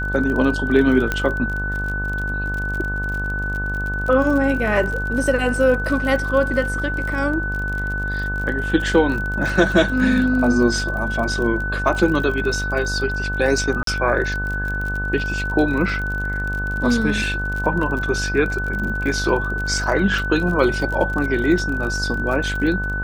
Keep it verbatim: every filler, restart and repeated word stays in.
kann ich ohne Probleme wieder joggen. Oh mein Gott. Bist du dann so komplett rot wieder zurückgekommen? Ja, gefühlt schon. Mm. Also es war so Quatteln oder wie das heißt, so richtig Bläschen. Das war echt richtig komisch. Was mm. mich auch noch interessiert, gehst du auch Seilspringen? Weil ich habe auch mal gelesen, dass zum Beispiel